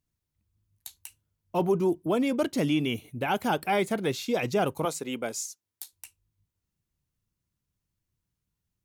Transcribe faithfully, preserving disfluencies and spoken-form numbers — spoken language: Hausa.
Obudu wani burtali ne da aka ƙayatar da shi a jihar Cross Rivers.